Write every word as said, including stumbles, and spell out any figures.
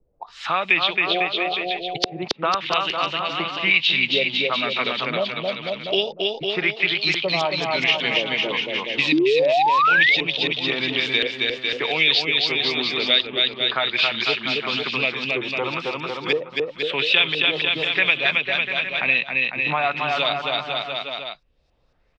Sadece, Sadece o, o, o içerik daha fazla izlendiği için diğer insanlar tarafından o o içerikleri insan haline dönüştürmüş oluyor. Bizim bizim on üç on iki yerimizde işte on yaşında çocuğumuzda belki belki kardeşimizle bunlar bunlar çocuklarımız ve ve sosyal medya istemeden hani hani bizim hayatımıza